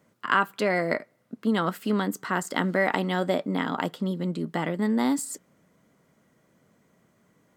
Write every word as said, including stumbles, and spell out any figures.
after, you know, a few months past Ember, I know that now I can even do better than this.